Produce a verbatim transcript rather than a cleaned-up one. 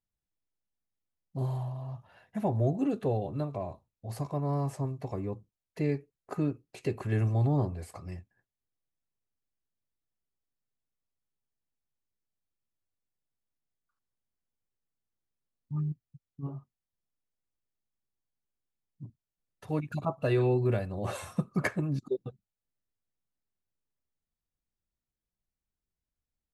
ああ、やっぱ潜ると、なんか、お魚さんとか寄ってく、来てくれるものなんですかね。うん。あ、通りかかったよぐらいの感じで。